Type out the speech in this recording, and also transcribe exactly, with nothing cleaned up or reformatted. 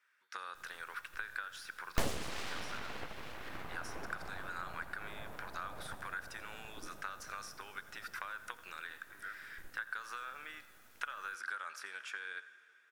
от тренировките, каза, че си продал. И аз съм такъв, нали, една майка ми продава го супер ефтино, за тази цена с този обектив, това е топ, нали? Да. Тя каза, ми трябва да е с гаранция, иначе